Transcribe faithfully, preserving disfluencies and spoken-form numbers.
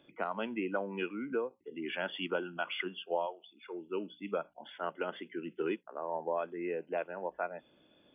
C'est quand même des longues rues, là. Les gens, s'ils veulent marcher le soir ou ces choses-là aussi, ben, on se sent plus en sécurité. Alors, on va aller de l'avant, on va faire un